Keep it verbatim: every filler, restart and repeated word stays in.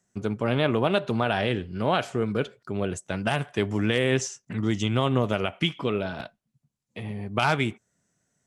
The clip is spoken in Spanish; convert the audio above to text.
contemporánea lo van a tomar a él, no a Schoenberg, como el estandarte, Boulez, Luigi Nono, Dalla Piccola, eh, Babbitt.